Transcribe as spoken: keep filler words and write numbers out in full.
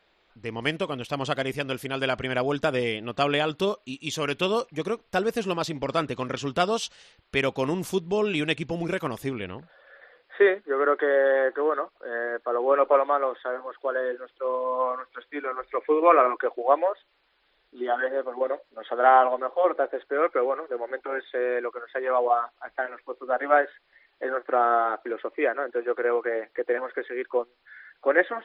de momento, cuando estamos acariciando el final de la primera vuelta, de notable alto y, y sobre todo, yo creo que tal vez es lo más importante, con resultados, pero con un fútbol y un equipo muy reconocible, ¿no? Sí, yo creo que, que bueno, eh, para lo bueno o para lo malo sabemos cuál es nuestro nuestro estilo, nuestro fútbol, a lo que jugamos, y a veces, pues bueno, nos saldrá algo mejor, tal vez peor, pero bueno, de momento es eh, lo que nos ha llevado a, a estar en los puestos de arriba, es, es nuestra filosofía, ¿no? Entonces yo creo que, que tenemos que seguir con, con eso,